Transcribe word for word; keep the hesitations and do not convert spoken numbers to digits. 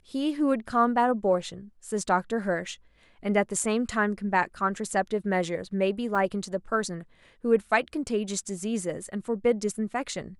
He who would combat abortion, says Doctor Hirsch, and at the same time combat contraceptive measures may be likened to the person who would fight contagious diseases and forbid disinfection.